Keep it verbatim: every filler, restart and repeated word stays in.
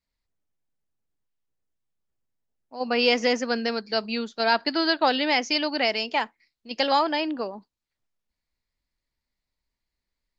ओ भाई, ऐसे ऐसे बंदे मतलब यूज करो। आपके तो उधर कॉलोनी में ऐसे ही लोग रह रहे हैं क्या? निकलवाओ ना इनको।